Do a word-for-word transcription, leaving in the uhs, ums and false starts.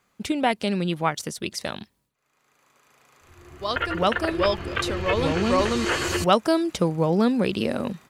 Tune back in when you've watched this week's film. Welcome, welcome, welcome to Roll'em, Roll'em. Welcome to Roll'em Radio.